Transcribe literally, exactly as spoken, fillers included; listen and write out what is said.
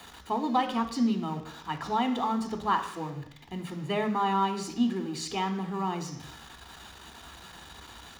Followed by Captain Nemo, I climbed onto the platform, and from there my eyes eagerly scanned the horizon.